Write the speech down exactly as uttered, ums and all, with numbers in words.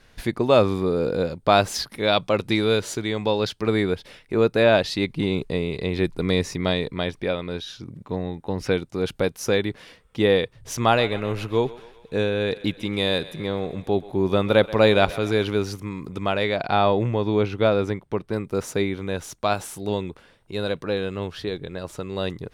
dificuldade de uh, passes que à partida seriam bolas perdidas. Eu até acho, e aqui em, em jeito também assim mais, mais de piada, mas com, com certo aspecto sério, que é, se Marega não jogou uh, e tinha, tinha um pouco de André Pereira a fazer às vezes de, de Marega, há uma ou duas jogadas em que o Porto tenta sair nesse passe longo e André Pereira não chega, Nelson Lanho